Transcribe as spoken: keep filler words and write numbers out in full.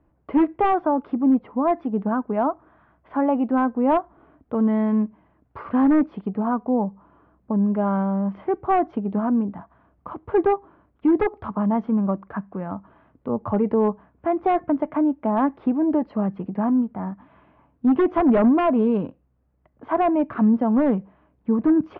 들떠서 기분이 좋아지기도 하고요. 설레기도 하고요. 또는 불안해지기도 하고 뭔가 슬퍼지기도 합니다. 커플도 유독 더 많아지는 것 같고요. 또 거리도 반짝반짝하니까 기분도 좋아지기도 합니다. 이게 참 연말이 사람의 감정을 요동치게